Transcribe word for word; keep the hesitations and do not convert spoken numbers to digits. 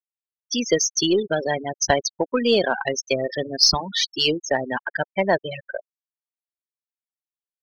Dieser Stil war seinerzeit populärer als der Renaissance-Stil seiner A-cappella-Werke.